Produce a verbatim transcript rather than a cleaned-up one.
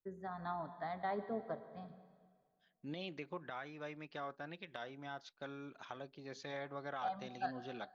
जाना होता है, डाई तो करते हैं। नहीं देखो, डाई वाई में क्या होता है ना कि डाई में आजकल हालांकि जैसे ऐड वगैरह आते हैं, लेकिन केमिकल। मुझे लग